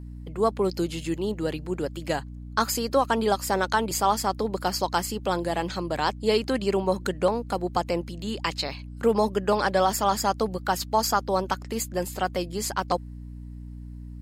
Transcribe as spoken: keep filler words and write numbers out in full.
dua puluh tujuh Juni dua ribu dua puluh tiga. Aksi itu akan dilaksanakan di salah satu bekas lokasi pelanggaran H A M berat, yaitu di Rumoh Gedong, Kabupaten Pidi, Aceh. Rumoh Gedong adalah salah satu bekas pos Satuan Taktis dan Strategis atau